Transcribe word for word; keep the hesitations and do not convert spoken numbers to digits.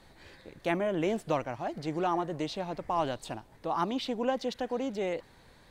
Camera lens দরকার হয় যেগুলো আমাদের দেশে হয়তো পাওয়া যাচ্ছে না। তো আমি সেগুলো চেষ্টা করি যে